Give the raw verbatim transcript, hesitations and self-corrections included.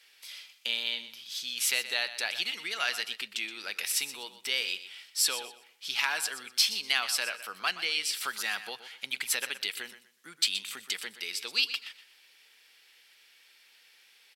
And he said that uh, he didn't realize that he could do like a single day. So he has a routine now set up for Mondays, for example, and you can set up a different routine for different days of the week.